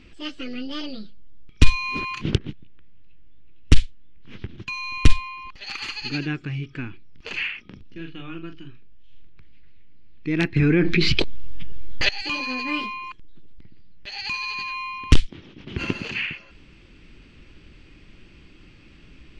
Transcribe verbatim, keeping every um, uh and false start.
से समंदर में। गधा कहीं का। चल सवाल बता। तेरा फेवरेट फिश क्या? गोबर।